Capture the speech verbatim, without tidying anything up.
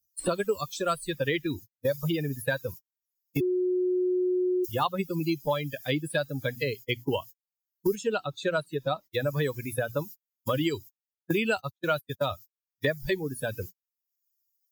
సగటు అక్షరాస్యత రేటు డెబ్బై ఎనిమిది శాతం. యాభై తొమ్మిది పాయింట్ ఐదు శాతం కంటే ఎక్కువ. పురుషుల అక్షరాస్యత ఎనభై ఒకటి శాతం మరియు స్త్రీల అక్షరాస్యత డెబ్బై మూడు శాతం.